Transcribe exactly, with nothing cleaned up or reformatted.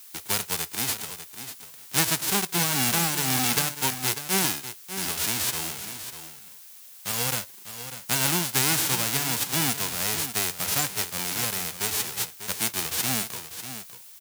el cuerpo de Cristo. Les exhorto a andar en unidad porque Él los hizo uno. Ahora, a la luz de esto, vayamos juntos a este pasaje familiar en Efesios, capítulo cinco.